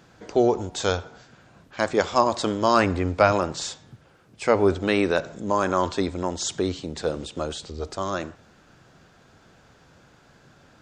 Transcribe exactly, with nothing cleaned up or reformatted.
Important to have your heart and mind in balance. The trouble with me that mine aren't even on speaking terms most of the time.